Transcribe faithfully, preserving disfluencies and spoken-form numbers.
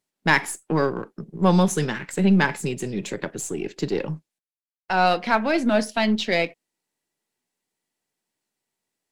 Max, or well, mostly Max. I think Max needs a new trick up his sleeve to do. Oh, Cowboy's most fun trick